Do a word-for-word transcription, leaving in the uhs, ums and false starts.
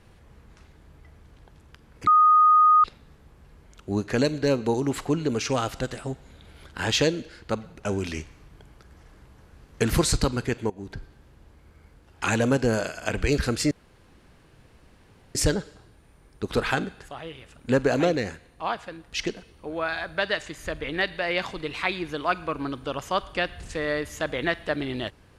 والكلام ده بقوله في كل مشروع هفتتحه عشان طب اقول ليه؟ الفرصه طب ما كانت موجوده على مدى أربعين خمسين سنه دكتور حامد. صحيح يا فندم. لا بامانه يعني. اه يا فندم. مش كده؟ هو بدأ في السبعينات بقى ياخد الحيز الاكبر من الدراسات، كانت في السبعينات الثمانينات.